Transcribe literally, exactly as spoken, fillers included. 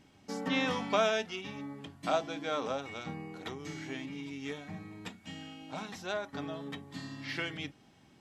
Не упади от головокружения, а за окном шумит